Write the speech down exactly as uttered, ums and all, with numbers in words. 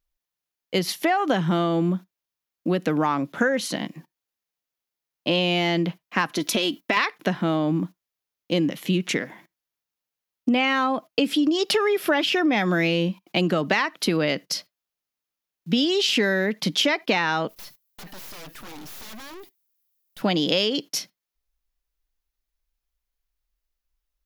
is fill the home with the wrong person and have to take back the home in the future. Now, if you need to refresh your memory and go back to it, be sure to check out episode twenty-seven, twenty-eight,